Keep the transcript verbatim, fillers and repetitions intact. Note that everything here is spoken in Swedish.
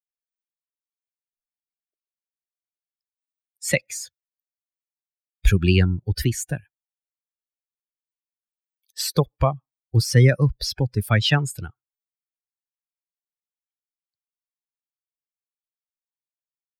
sex. Problem och tvister. Stoppa och säga upp Spotify-tjänsterna.